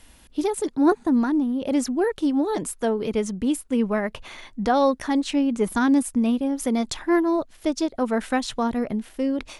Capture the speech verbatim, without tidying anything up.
He doesn't want the money. It is work he wants, though it is beastly work. Dull country, dishonest natives, an eternal fidget over fresh water and food.